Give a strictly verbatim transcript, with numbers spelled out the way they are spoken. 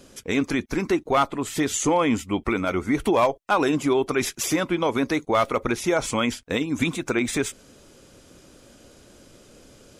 entre trinta e quatro sessões do plenário virtual, além de outras cento e noventa e quatro apreciações em vinte e três sessões.